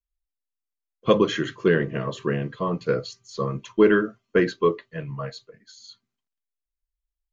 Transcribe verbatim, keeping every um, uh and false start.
Publishers Clearinghouse ran contests on Twitter, Facebook, and MySpace.